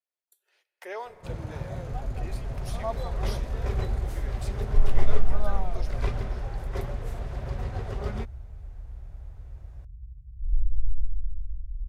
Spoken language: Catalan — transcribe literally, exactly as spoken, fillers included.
Creuen també que és impossible un procediment de convivència tranquil·la entre dos països.